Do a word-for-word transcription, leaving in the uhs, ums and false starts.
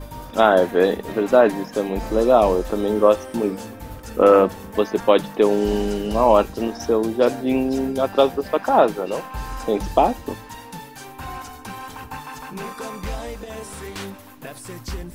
Ah, é ve- é verdade, isso é muito legal. Eu também gosto muito. Ah, você pode ter um- uma horta no seu jardim atrás da sua casa, não? Tem espaço?